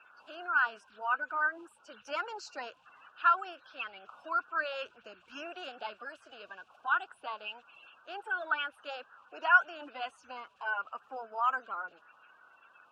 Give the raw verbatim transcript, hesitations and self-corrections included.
cane-raised water gardens to demonstrate how we can incorporate the beauty and diversity of an aquatic setting into the landscape without the investment of a full water garden.